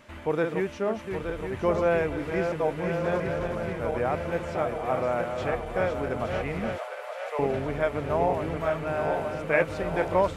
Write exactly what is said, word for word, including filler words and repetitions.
for the future, because uh, with this business, uh, the athletes are uh, checked with the machine, so we have no human uh, steps in the process.